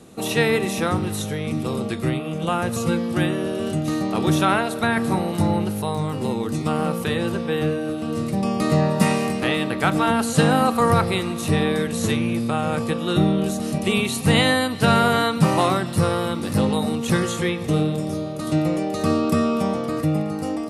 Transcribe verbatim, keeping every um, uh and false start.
Shady Charlotte Street, Lord, the green lights look red. I wish I was back home on the farm, Lord, my feather bed. And I got myself a rocking chair to see if I could lose these thin time, hard time, hell on Church Street blues.